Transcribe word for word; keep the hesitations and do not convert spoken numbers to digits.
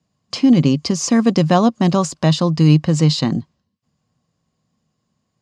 opportunity to serve a developmental special duty position.